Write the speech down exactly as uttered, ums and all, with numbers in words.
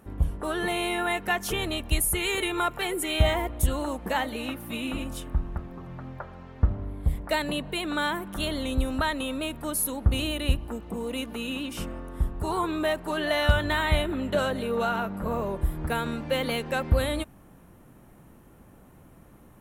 Uliweka chini kisiri mapenzi yetu kalificha. Kanipima akili nyumbani mikusubiri kukuridhisha. Kumbe kuleo nae mdoli wako kampeleka kwenye